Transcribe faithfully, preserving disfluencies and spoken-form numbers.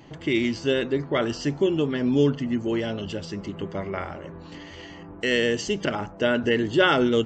case del quale secondo me molti di voi hanno già sentito parlare. Eh, si tratta del giallo